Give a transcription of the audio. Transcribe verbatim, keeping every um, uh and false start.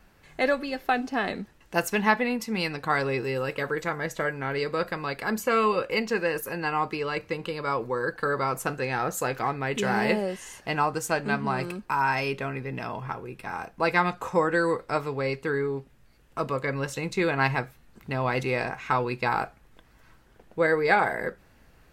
It'll be a fun time. That's been happening to me in the car lately. Like, every time I start an audiobook, I'm like, I'm so into this. And then I'll be, like, thinking about work or about something else, like, on my drive. Yes. And all of a sudden, mm-hmm. I'm like, I don't even know how we got. Like, I'm a quarter of a way through a book I'm listening to, and I have no idea how we got where we are.